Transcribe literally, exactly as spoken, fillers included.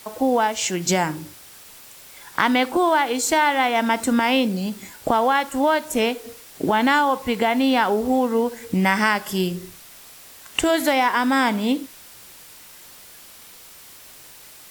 kuwa shujaa. Amekuwa ishara ya matumaini kwa watu wote wanaopigania uhuru na haki. Tuzo ya amani